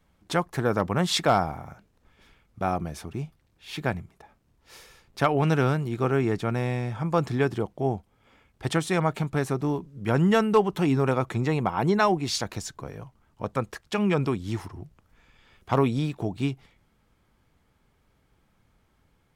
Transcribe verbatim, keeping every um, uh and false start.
쩍 들여다보는 시간, 마음의 소리 시간입니다. 자, 오늘은 이거를 예전에 한번 들려드렸고 배철수의 음악 캠프에서도 몇 년도부터 이 노래가 굉장히 많이 나오기 시작했을 거예요. 어떤 특정 연도 이후로. 바로 이 곡이